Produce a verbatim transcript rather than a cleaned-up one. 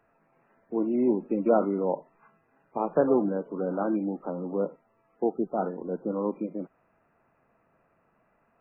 ဝန်ကြီးကိုတင်ပြပြီးတော့ဘာဆက်လုပ်မလဲဆိုတဲ့လမ်းညွှန်မှုခံယူပွဲပို့ကိစ္စတွေကိုလည်းကျွန်တော်တို့ပြင်ဆင်